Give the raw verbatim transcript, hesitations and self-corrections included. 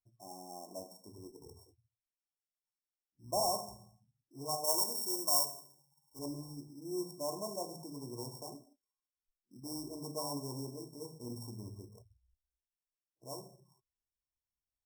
uh, like degree. But we have already seen that when we use normal logistic regression, the independent variable is insignificant, right?